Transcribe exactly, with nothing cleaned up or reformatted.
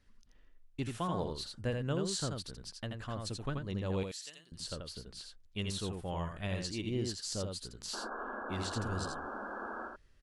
It follows that no substance, and consequently no extended substance, insofar as it is substance, is divisible.